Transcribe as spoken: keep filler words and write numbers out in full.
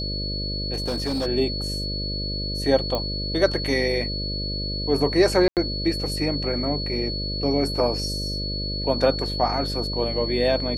extensión de leaks. Cierto. Fíjate que, pues lo que ya se había visto siempre, ¿no? Que todos estos contratos falsos con el gobierno y